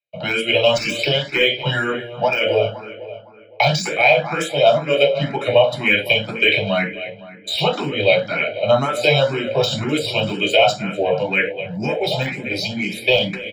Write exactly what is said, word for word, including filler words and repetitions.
lesbian, straight, gay, queer, whatever. I just, I personally, I don't know that people come up to me and think that they can, like, swindle me like that. And I'm not saying every person who is swindled is asking for it, but, like, what was making the zine think